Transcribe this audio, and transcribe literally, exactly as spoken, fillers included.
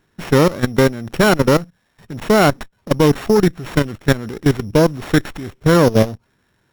and then in Canada. In fact, about forty percent of Canada is above the sixtieth parallel,